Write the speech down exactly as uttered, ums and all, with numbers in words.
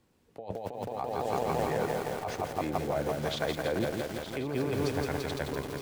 পথ আসফি মোবাইল নেশা ইত্যাদি এগুলো থেকে বেঁচে থাকার চেষ্টা করবে।